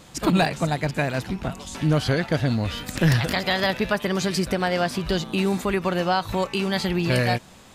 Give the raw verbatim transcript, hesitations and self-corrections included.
Con la, con la cáscara de las pipas. No sé, ¿qué hacemos? Las cáscaras de las pipas tenemos el sistema de vasitos y un folio por debajo y una servilleta. Eh.